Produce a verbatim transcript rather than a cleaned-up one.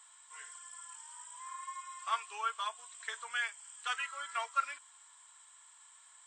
हम दो बाप खेतों में, कभी कोई नौकर नहीं।